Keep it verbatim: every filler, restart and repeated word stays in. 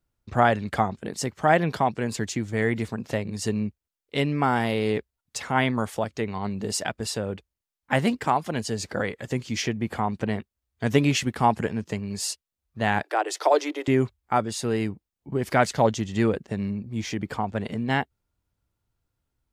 pride and confidence. Like pride and confidence are two very different things. And in my time reflecting on this episode, I think confidence is great. I think you should be confident. I think you should be confident in the things that God has called you to do. Obviously, if God's called you to do it, then you should be confident in that.